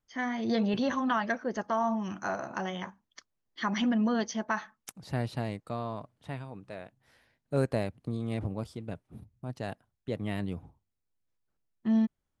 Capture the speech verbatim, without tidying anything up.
ใช่ อย่างนี้ที่ห้องนอนก็คือจะต้องเอ่ออะไรอะทำให้มันมืดใช่ปะใช่ใช่ก็ใช่ครับผมแต่เออแต่ยังไงผมก็คิดแบบว่าจะเปลี่ยนงานอยู่ อืม